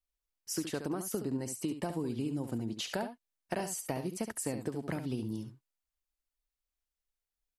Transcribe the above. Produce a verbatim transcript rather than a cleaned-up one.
С учетом особенностей того или иного новичка расставить акценты в управлении.